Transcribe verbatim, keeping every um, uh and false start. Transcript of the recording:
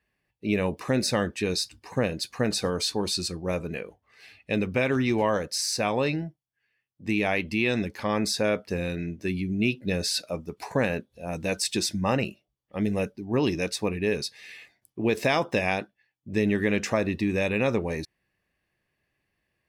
you know, prints aren't just prints. Prints are sources of revenue. And the better you are at selling the idea and the concept and the uniqueness of the print, uh, that's just money. I mean, let, really, that's what it is. Without that, then you're going to try to do that in other ways.